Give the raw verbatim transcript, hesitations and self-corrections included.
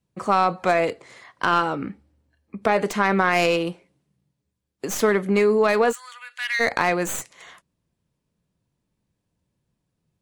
club, but um, by the time I sort of knew who I was a little bit better, I was